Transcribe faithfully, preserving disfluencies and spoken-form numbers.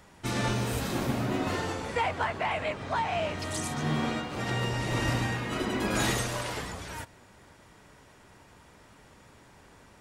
Save my baby, please!